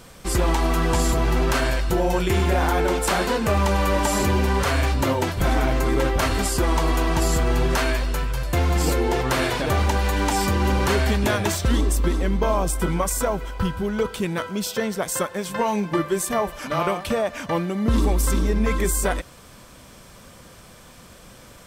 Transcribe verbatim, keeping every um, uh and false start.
Won't leave the I don't tie your nose. No pad, we wear back the Walking down the street, spitting bars to myself. People looking at me strange like something's wrong with his health. I don't care, on the move, won't see a nigga sat